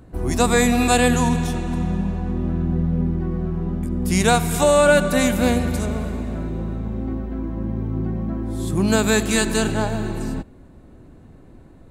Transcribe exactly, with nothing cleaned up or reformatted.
Qui dove il mare luce e tira forte il vento, su una vecchia terrazza